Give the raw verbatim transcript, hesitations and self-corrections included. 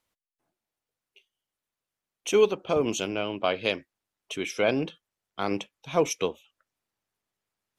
Two other poems are known by him: "To His Friend" and "The House Dove".